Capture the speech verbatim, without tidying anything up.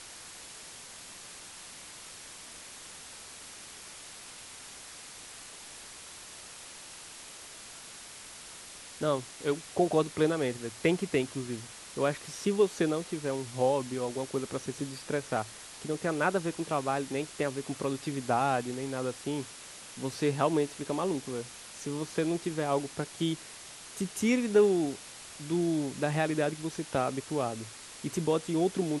Não, eu concordo plenamente, velho. Tem que ter, inclusive. Eu acho que se você não tiver um hobby ou alguma coisa pra você se destressar, que não tenha nada a ver com trabalho, nem que tenha a ver com produtividade, nem nada assim, você realmente fica maluco, velho. Se você não tiver algo pra que te tire do, do, da realidade que você tá habituado e te bote em outro mundo